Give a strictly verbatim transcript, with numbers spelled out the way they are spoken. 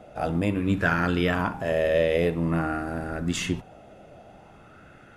almeno in Italia, eh, era una disciplina